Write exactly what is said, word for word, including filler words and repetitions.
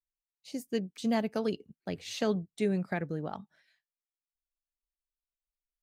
She's the genetic elite. Like, she'll do incredibly well.